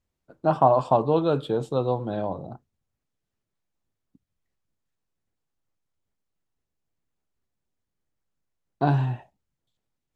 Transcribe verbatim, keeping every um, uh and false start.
那好好多个角色都没有了。唉。